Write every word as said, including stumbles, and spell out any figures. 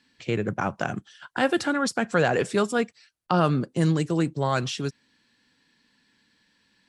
about them. I have a ton of respect for that. It feels like um, in Legally Blonde, she was